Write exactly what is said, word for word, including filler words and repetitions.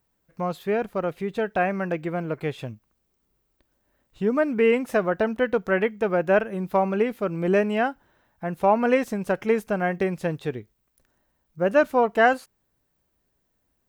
atmosphere for a future time and a given location. Human beings have attempted to predict the weather informally for millennia and formally since at least the nineteenth century. Weather forecasts